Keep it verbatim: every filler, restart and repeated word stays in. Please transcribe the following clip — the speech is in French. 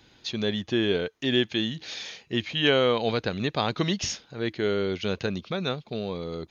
nationalités euh, et les pays. Et puis, euh, on va terminer par un comics avec euh, Jonathan Hickman, hein, qu'on euh,